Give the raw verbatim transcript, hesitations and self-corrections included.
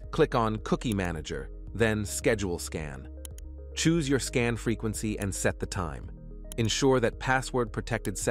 Click on Cookie Manager, then Schedule Scan. Choose your scan frequency and set the time. Ensure that password-protected